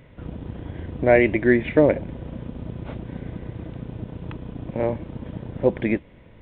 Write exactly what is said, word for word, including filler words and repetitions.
ninety degrees from it. Well, hope to get